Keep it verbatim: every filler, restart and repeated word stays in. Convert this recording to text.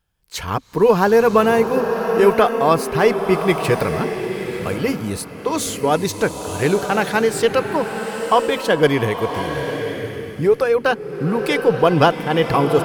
छाप्रो हालेर बनाएको एउटा अस्थायी पिकनिक क्षेत्रमा मैले यस्तो स्वादिष्ट घरेलु खाना खाने सेटअपको अपेक्षा गरिरहेको थिइनँ। यो त एउटा लुकेको बनभात खाने ठाउँ जस्तो